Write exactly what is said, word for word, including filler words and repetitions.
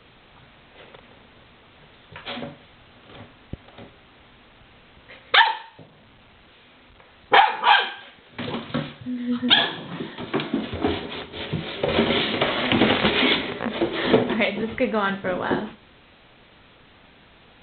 Alright, this could go on for a while.